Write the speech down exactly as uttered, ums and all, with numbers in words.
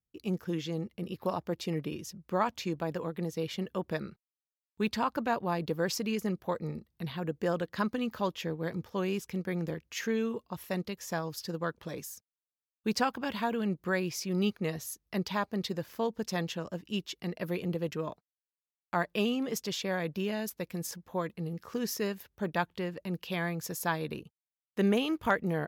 inclusion, and equal opportunities, brought to you by the organization OPIM. We talk about why diversity is important and how to build a company culture where employees can bring their true, authentic selves to the workplace. We talk about how to embrace uniqueness and tap into the full potential of each and every individual. Our aim is to share ideas that can support an inclusive, productive, and caring society. The main partner